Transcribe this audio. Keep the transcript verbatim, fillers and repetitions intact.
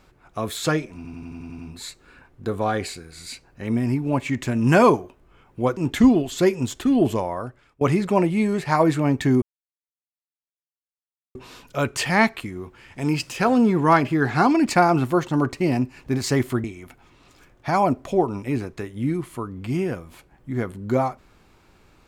of Satan's devices. Amen. He wants you to know what the tools, Satan's tools are, what he's going to use, how he's going to attack you. And he's telling you right here, how many times in verse number ten did it say forgive? How important is it that you forgive? You have got